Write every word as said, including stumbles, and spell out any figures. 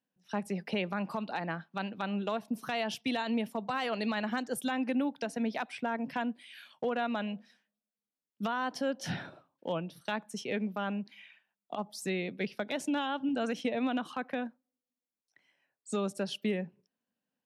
fragt sich, okay, wann kommt einer? Wann, wann läuft ein freier Spieler an mir vorbei und meine Hand ist lang genug, dass er mich abschlagen kann? Oder man wartet und fragt sich irgendwann, ob sie mich vergessen haben, dass ich hier immer noch hocke. So ist das Spiel.